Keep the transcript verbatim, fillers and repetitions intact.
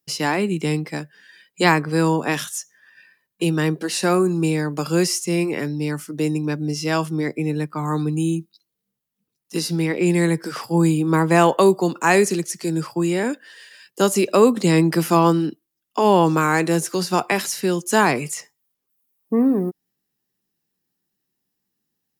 als jij, die denken, ja, ik wil echt in mijn persoon meer berusting en meer verbinding met mezelf, meer innerlijke harmonie. Dus meer innerlijke groei, maar wel ook om uiterlijk te kunnen groeien. Dat die ook denken van, oh, maar dat kost wel echt veel tijd. Hmm.